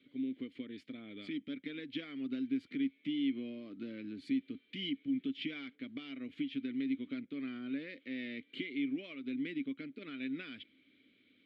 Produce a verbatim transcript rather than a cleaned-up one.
comunque fuori strada. Sì, perché leggiamo dal descrittivo del sito t punto c h barra ufficio del medico cantonale eh, che il ruolo del medico cantonale nasce